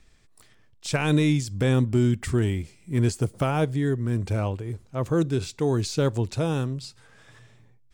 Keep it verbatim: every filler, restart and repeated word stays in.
Chinese bamboo tree, and it's the five-year mentality. I've heard this story several times,